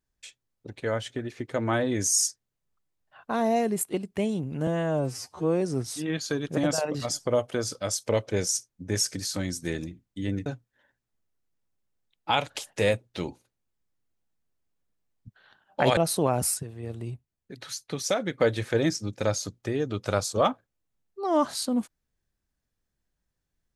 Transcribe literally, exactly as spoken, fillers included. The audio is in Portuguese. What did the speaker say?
Porque eu acho que ele fica mais. Ah, é, ele, ele tem, né, as coisas. Isso, ele tem as, Verdade. as próprias, as próprias descrições dele. E ele é arquiteto. Aí Olha, traço A, você vê ali. tu, tu sabe qual é a diferença do traço T do traço A? Nossa, eu não